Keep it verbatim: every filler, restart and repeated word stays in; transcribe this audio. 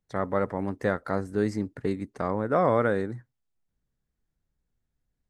Trabalha pra manter a casa, dois empregos e tal. É da hora ele.